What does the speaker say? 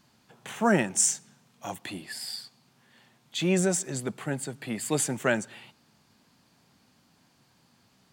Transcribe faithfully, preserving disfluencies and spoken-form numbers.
Prince of Peace. Jesus is the Prince of Peace. Listen, friends,